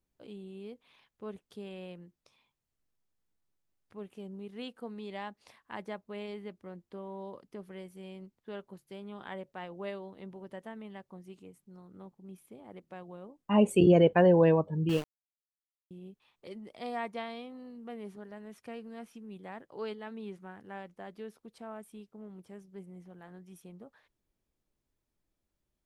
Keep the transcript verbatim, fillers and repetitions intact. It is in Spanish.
ir porque porque es muy rico. Mira, allá pues de pronto te ofrecen suero costeño, arepa de huevo. En Bogotá también la consigues. ¿No, no comiste arepa de huevo? Ay, sí, arepa de huevo también. Sí. En- eh, allá en Venezuela no es que hay una similar o es la misma. La verdad, yo he escuchado así como muchos venezolanos diciendo.